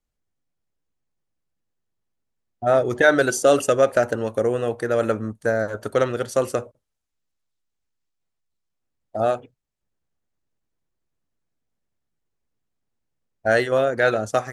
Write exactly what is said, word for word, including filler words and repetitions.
اه، وتعمل الصلصة بقى بتاعت المكرونة وكده، ولا بت- بتاكلها من غير صلصة؟ اه، ايوه جدع صح